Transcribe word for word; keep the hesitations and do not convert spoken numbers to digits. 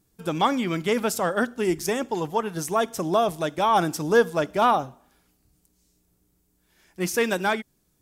among you and gave us our earthly example of what it is like to love like God and to live like God. And he's saying that now you're